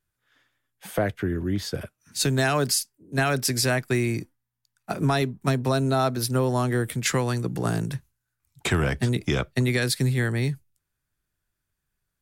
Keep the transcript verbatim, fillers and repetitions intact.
factory reset. So now it's now it's exactly my my blend knob is no longer controlling the blend. Correct. And, yep. And you guys can hear me.